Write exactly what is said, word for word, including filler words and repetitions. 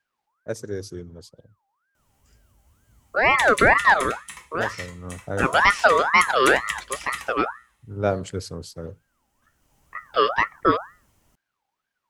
آسر ياسين مثلًا. مثلًا آه، حاجة لأ مش لسه مستوعب.